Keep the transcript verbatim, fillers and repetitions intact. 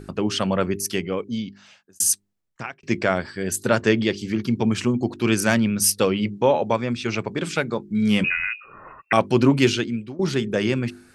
Mateusza Morawieckiego i z taktykach, strategiach i wielkim pomyślunku, który za nim stoi, bo obawiam się, że po pierwsze go nie ma, a po drugie, że im dłużej dajemy